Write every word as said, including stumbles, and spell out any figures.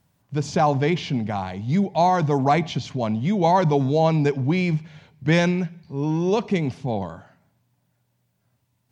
the salvation guy. You are the righteous one. You are the one that we've been looking for.